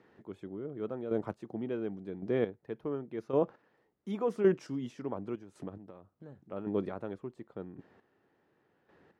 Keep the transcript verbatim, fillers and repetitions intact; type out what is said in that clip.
것이고요. 여당 야당 같이 고민해야 되는 문제인데 대통령께서 이것을 주 이슈로 만들어 주셨으면 한다라는 네. 것 야당의 솔직한